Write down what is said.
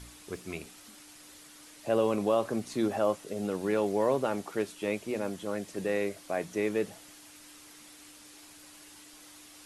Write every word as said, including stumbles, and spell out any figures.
with me. Hello and welcome to Health in the Real World. I'm Chris Janke and I'm joined today by David